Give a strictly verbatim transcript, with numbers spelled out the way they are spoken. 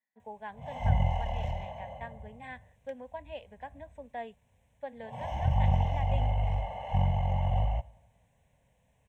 cố gắng cân bằng quan hệ ngày càng tăng với Nga với mối quan hệ với các nước phương Tây, phần lớn các nước tại Mỹ Latin.